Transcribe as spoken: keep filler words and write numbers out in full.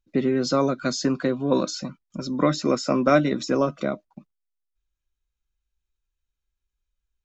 перевязала косынкой волосы, сбросила сандалии, взяла тряпку.